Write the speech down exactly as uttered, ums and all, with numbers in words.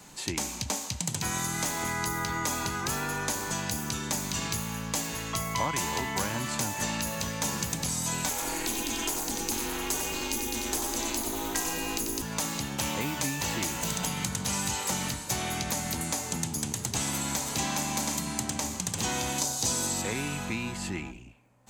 T. Audio Brand Central. A B C. A B C.